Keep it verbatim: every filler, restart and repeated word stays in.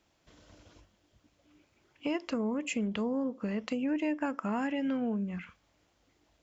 Это очень долго, это Юрий Гагарин умер.